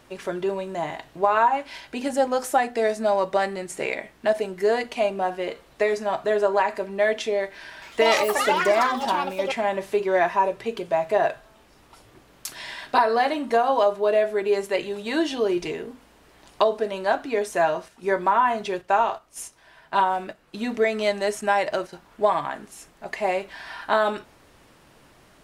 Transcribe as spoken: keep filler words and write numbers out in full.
from doing that. Why? Because it looks like there's no abundance there. Nothing good came of it. There's no there's a lack of nurture. There is some downtime. You're trying to figure out how to pick it back up. By letting go of whatever it is that you usually do, opening up yourself, your mind, your thoughts, um, you bring in this Knight of Wands. Okay? Um,